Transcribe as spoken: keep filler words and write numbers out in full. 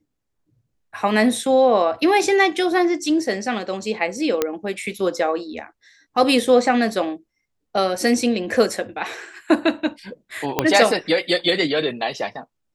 好难说哦，因为现在就算是精神上的东西，还是有人会去做交易啊。好比说像那种呃身心灵课程吧，我我那种现在是有有有点有点难想象。